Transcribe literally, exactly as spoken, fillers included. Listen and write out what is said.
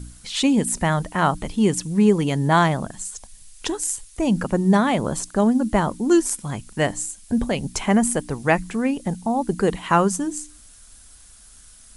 She has found out that he is really a nihilist. Just think of a nihilist going about loose like this and playing tennis at the rectory and all the good houses.